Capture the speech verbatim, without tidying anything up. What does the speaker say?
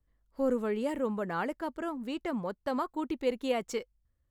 ஒரு வழியா ரொம்ப நாளுக்கு அப்புறம் வீட்ட மொத்தமா கூட்டி பெருக்கியாச்சு.